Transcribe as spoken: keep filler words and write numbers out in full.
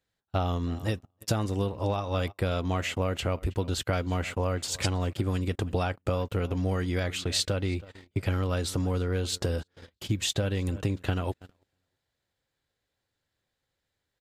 Um, it sounds a little, a lot like uh, martial arts, or how people describe martial arts. It's kind of like even when you get to black belt, or the more you actually study, you kind of realize the more there is to keep studying, and things kind of open.